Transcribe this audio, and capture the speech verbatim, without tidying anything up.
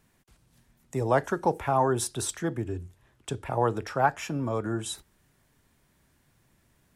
The electrical power is distributed to power the traction motors